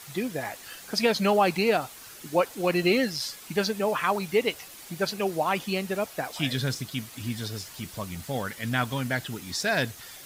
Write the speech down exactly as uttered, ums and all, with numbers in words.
do that because he has no idea what, what it is. He doesn't know how he did it. He doesn't know why he ended up that way. He just has to keep, he just has to keep plugging forward. And now going back to what you said,